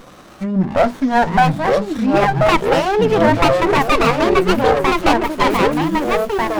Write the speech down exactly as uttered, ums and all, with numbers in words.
Mas hoje em dia, ele virou faixa preta, né? Mas assim, para